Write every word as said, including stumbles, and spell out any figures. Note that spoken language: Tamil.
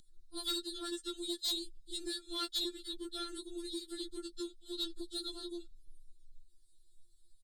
முதல் அடுத்த முயற்சி இந்த மாற்றியமைக்கப்பட்ட அணுகுமுறையை வெளிப்படுத்தும் முதல் புத்தகமாகும்.